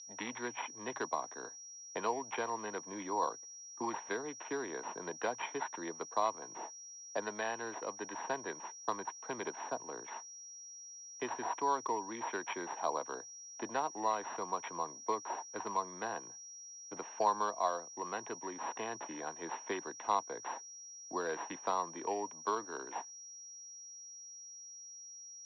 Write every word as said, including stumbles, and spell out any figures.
Diedrich Knickerbocker, an old gentleman of New York, who was very curious in the Dutch history of the province and the manners of the descendants from its primitive settlers. His historical researches, however, did not lie so much among books as among men, for the former are lamentably scanty on his favorite topics, whereas he found the old burghers